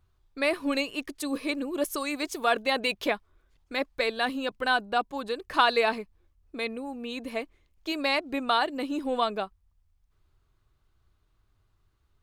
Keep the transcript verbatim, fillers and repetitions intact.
ਮੈਂ ਹੁਣੇ ਇੱਕ ਚੂਹੇ ਨੂੰ ਰਸੋਈ ਵਿੱਚ ਵੜਦਿਆਂ ਦੇਖਿਆ। ਮੈਂ ਪਹਿਲਾਂ ਹੀ ਆਪਣਾ ਅੱਧਾ ਭੋਜਨ ਖਾ ਲਿਆ ਹੈ। ਮੈਨੂੰ ਉਮੀਦ ਹੈ ਕੀ ਮੈਂ ਬਿਮਾਰ ਨਹੀਂ ਹੋਵਾਂਗਾ।